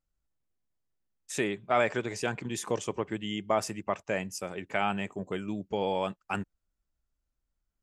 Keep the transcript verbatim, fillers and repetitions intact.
Sì, vabbè, credo che sia anche un discorso proprio di base di partenza. Il cane, comunque il lupo, an-